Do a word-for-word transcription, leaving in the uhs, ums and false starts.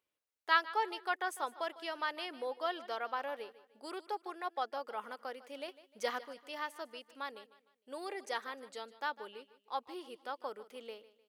ତାଙ୍କ ନିକଟ ସମ୍ପର୍କୀୟମାନେ ମୋଗଲ ଦରବାରରେ ଗୁରୁତ୍ୱପୂର୍ଣ୍ଣ ପଦ ଗ୍ରହଣ କରିଥିଲେ, ଯାହାକୁ ଇତିହାସବିତ୍‌ମାନେ ନୂର୍ ଜାହାନ୍ ଜନ୍ତା ବୋଲି ଅଭିହିତ କରୁଥିଲେ ।